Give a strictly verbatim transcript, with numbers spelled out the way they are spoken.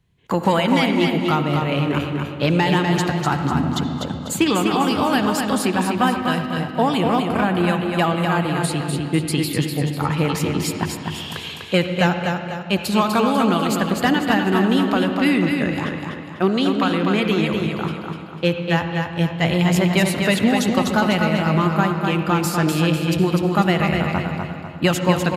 Koko ennen niinku kavereina. En mä enää muistakaan, että mä muusikkoja. Silloin oli olemassa tosi vähän vaihtoehtoja. Oli Rock-radio ja oli Radio City. Nyt siis jos puhutaan Helsingistä. Että, että se on aika luonnollista, kun tänä päivänä on niin paljon pyyntöjä. On niin paljon medioita. Että, että eihän se, että jos rupesi muusikot kavereeraamaan kaikkien kanssa, niin ei siis muuta kuin kavereerata. Jos kohta